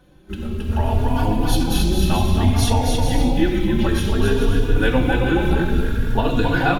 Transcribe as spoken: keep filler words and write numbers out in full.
Problem homelessness is not being solved. You can give them a place to live, and they don't want to live there. A lot of them have